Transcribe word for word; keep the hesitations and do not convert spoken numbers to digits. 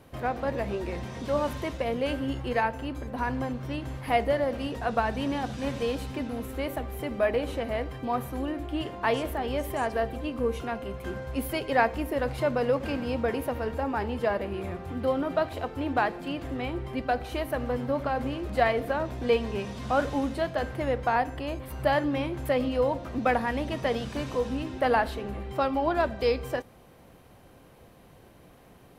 पर रहेंगे। दो हफ्ते पहले ही इराकी प्रधानमंत्री हैदर अली अबादी ने अपने देश के दूसरे सबसे बड़े शहर मौसूल की आई एस आई एस से आज़ादी की घोषणा की थी। इससे इराकी सुरक्षा बलों के लिए बड़ी सफलता मानी जा रही है। दोनों पक्ष अपनी बातचीत में द्विपक्षीय संबंधों का भी जायजा लेंगे और ऊर्जा तथा व्यापार के स्तर में सहयोग बढ़ाने के तरीके को भी तलाशेंगे। For more updates